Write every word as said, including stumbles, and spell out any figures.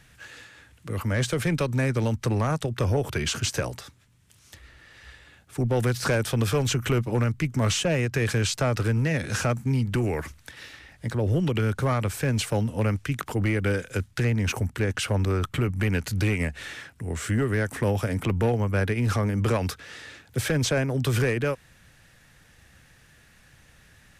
De burgemeester vindt dat Nederland te laat op de hoogte is gesteld. De voetbalwedstrijd van de Franse club Olympique Marseille tegen Stade Rennais gaat niet door. Enkele honderden kwade fans van Olympique probeerden het trainingscomplex van de club binnen te dringen. Door vuurwerk vlogen enkele bomen bij de ingang in brand. De fans zijn ontevreden.